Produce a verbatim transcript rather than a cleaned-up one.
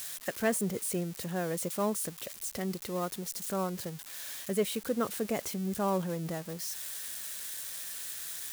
At present it seemed to her as if all subjects tended towards Mister Thornton, as if she could not forget him with all her endeavours.